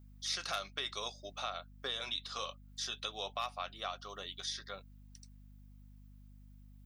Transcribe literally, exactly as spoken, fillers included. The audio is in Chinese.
施坦贝格湖畔贝恩里特是德国巴伐利亚州的一个市镇。